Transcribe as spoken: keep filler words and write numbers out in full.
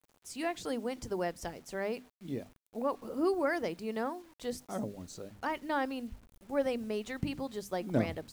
So you actually went to the websites, right? Yeah. What? Who were they? Do you know? Just I don't want to say. I no, I mean, were they major people, just like no. random